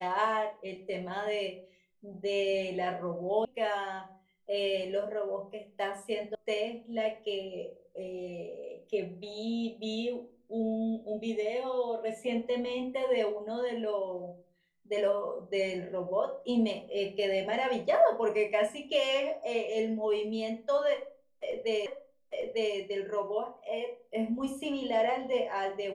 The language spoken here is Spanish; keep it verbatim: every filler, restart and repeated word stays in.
el tema de, de la robótica, eh, los robots que está haciendo Tesla, que, eh, que vi, vi un, un video recientemente de uno de los de lo, del robot y me eh, quedé maravillada porque casi que es eh, el movimiento de, de, de, del robot es, es muy similar al de, al de